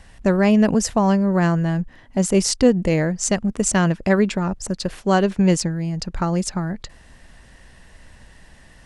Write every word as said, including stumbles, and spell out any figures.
The rain that was falling around them as they stood there sent with the sound of every drop such a flood of misery into Polly's heart.